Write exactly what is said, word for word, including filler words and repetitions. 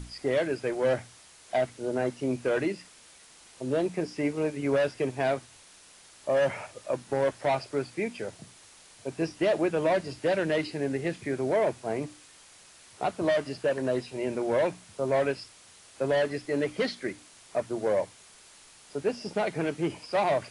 scared as they were after the nineteen thirties. And then conceivably the U S can have a, a more prosperous future. But this debt, we're the largest debtor nation in the history of the world, Plain. Not the largest debtor nation in the world, the largest, the largest in the history of the world. So this is not going to be solved